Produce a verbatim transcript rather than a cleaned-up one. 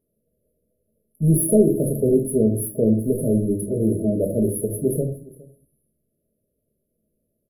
Jista' jitħadd soluzzjoni skont meta jrid irriżula tal-istess nifes?